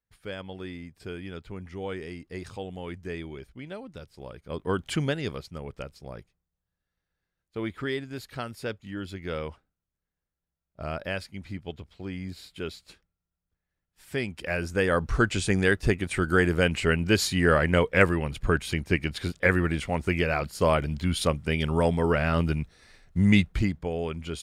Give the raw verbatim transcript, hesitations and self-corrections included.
family to, you know, to enjoy a, a Chol Hamoed day with. We know what that's like, or too many of us know what that's like. So we created this concept years ago, uh, asking people to please just think as they are purchasing their tickets for Great Adventure. And this year, I know everyone's purchasing tickets because everybody just wants to get outside and do something and roam around and meet people and just